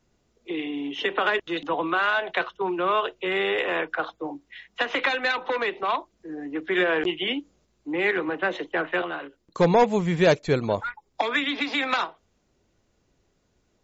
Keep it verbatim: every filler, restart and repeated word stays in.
Et c'est pareil du Dorman, Khartoum Nord et euh, Khartoum. Ça s'est calmé un peu maintenant, euh, depuis le midi, mais le matin c'était infernal. Comment vous vivez actuellement? On vit difficilement.